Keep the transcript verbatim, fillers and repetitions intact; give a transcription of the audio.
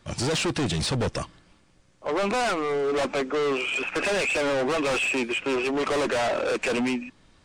A to zeszły tydzień, sobota. Oglądałem, dlatego że specjalnie chciałem oglądać, gdyż to jest mój kolega Kermit.